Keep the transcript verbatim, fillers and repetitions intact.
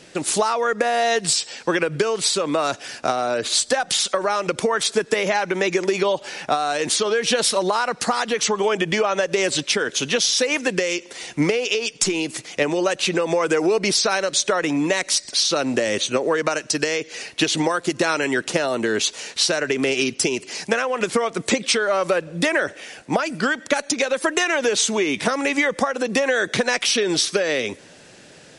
some flower beds. We're going to build some uh, uh, steps around the porch that they have to make it legal. Uh, and so there's just a lot of projects we're going to do on that day as a church. So just save the date, May eighteenth, and we'll let you know more. There will be sign-ups starting next Sunday. So don't worry about it today. Just mark it down on your calendars, Saturday, May eighteenth. And then I wanted to throw out the picture of a dinner. My group got together for dinner this week. How many of you are part of the dinner connections thing?